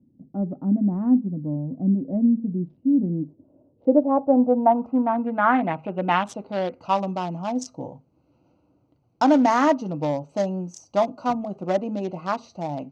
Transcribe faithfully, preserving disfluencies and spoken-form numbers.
of unimaginable, and the end to these shootings should have happened in nineteen ninety-nine after the massacre at Columbine High School. Unimaginable things don't come with ready-made hashtags.